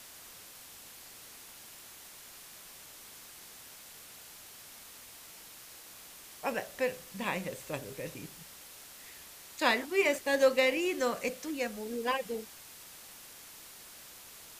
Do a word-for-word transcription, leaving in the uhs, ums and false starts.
Vabbè, per... dai, è stato carino. Cioè, lui è stato carino e tu gli hai mollato.